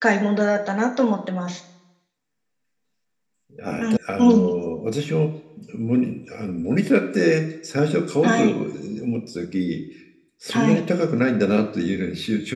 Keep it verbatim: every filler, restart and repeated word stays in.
買い物だったなと思ってます。あ、あうん。の、私もモニ、あのモニターって最初買おうとはい。思った時、そんなにはい。高くないんだなというふうにし正